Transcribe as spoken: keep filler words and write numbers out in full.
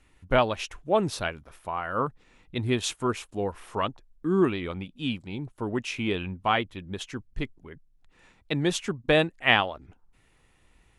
embellished one side of the fire in his first-floor front early on the evening for which he had invited Mister Pickwick and Mister Ben Allen.